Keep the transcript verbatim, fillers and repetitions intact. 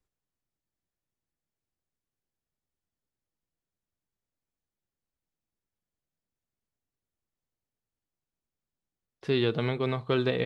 Sí, yo también conozco el de